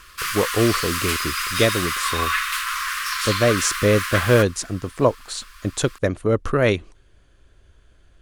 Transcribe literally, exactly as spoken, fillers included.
were also guilty together with Saul. For they spared the herds and the flocks, and took them for a prey.